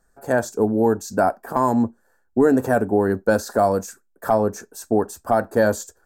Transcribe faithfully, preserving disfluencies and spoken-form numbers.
podcast awards dot com. We're in the category of Best College, college Sports Podcast.